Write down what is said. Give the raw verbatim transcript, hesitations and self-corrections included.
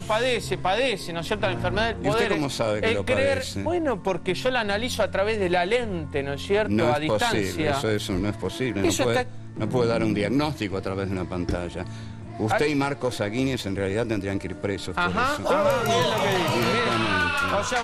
Padece, padece, ¿no es cierto? La enfermedad del poder. ¿Y usted cómo sabe que lo creer, padece? Bueno, porque yo la analizo a través de la lente, ¿no es cierto? No a es distancia. Posible, eso, eso no es posible. Eso no, puede, está... no puede dar un diagnóstico a través de una pantalla. Usted Ay. y Marcos Aguíñez en realidad tendrían que ir presos. Ajá, por eso. Ah, miren lo que dice. O sea,